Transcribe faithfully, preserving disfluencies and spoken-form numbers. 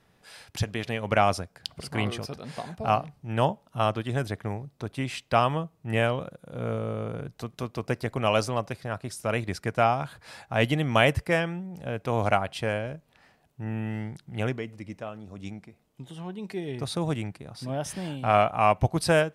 předběžný obrázek, screenshot. A, no, a to ti hned řeknu, totiž tam měl, to, to, to teď jako nalezl na těch nějakých starých disketách a jediným majetkem toho hráče měly být digitální hodinky. No to jsou hodinky. To jsou hodinky asi. No jasný. A, a pokud se